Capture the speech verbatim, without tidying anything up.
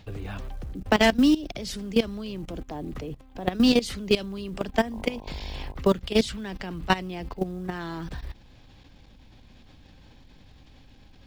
Para mí es un día muy importante. Para mí es un día muy importante porque es una campaña con una